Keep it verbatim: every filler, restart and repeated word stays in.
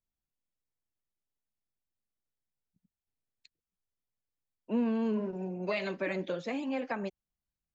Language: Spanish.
Mm, bueno, pero entonces en el camino